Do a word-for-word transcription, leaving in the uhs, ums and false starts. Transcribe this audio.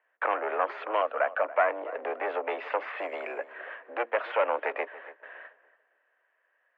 Quand le lancement de la campagne de désobéissance civile, deux personnes ont été